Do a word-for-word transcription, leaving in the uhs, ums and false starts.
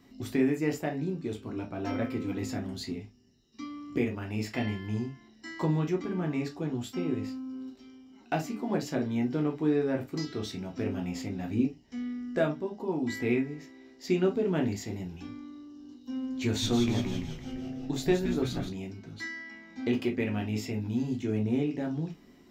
Ustedes ya están limpios por la palabra que yo les anuncié. Permanezcan en mí, como yo permanezco en ustedes. Así como el sarmiento no puede dar frutos si no permanece en la vid, tampoco ustedes si no permanecen en mí. Yo soy la vid, ustedes los sarmientos. El que permanece en mí y yo en él da muy